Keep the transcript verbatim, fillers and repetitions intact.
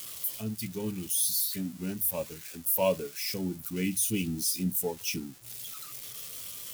Antigonus' grandfather and father showed great swings in fortune.